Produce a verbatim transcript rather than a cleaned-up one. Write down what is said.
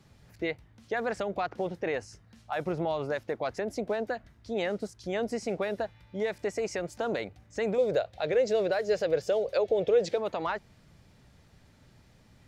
F T, que é a versão quatro ponto três. Aí para os modos da F T quatrocentos e cinquenta, quinhentos, quinhentos e cinquenta e F T seiscentos também. Sem dúvida, a grande novidade dessa versão é o controle de câmbio automático